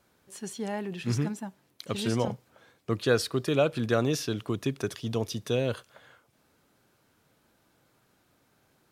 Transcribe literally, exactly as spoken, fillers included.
sociales ou des choses mmh. comme ça. C'est Absolument. Juste... Donc il y a ce côté-là, puis le dernier, c'est le côté peut-être identitaire.